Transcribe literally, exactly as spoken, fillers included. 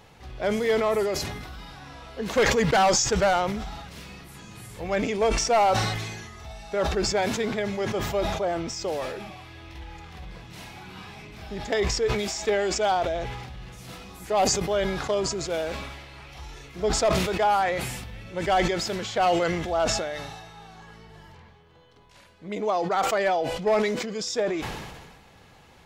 And Leonardo goes and quickly bows to them. And when he looks up, they're presenting him with a Foot Clan sword. He takes it and he stares at it, draws the blade and closes it, looks up at the guy, and the guy gives him a Shaolin blessing. Meanwhile, Raphael running through the city.